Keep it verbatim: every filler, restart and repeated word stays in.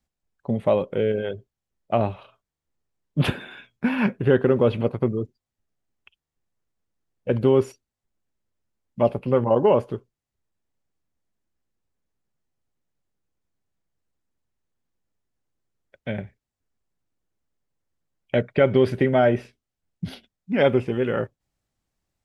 Como fala? É... Ah. Já que eu não gosto de batata doce. É doce. Batata normal eu gosto. É. É porque a doce tem mais. É, a doce é melhor.